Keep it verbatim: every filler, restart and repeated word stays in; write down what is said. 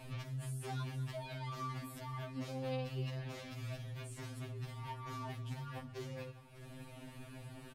Something inside me, something that I can't breathe.